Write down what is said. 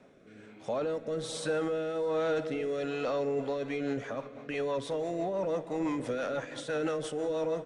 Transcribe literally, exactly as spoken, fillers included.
خلق السماوات والأرض بالحق وصوركم فأحسن صوركم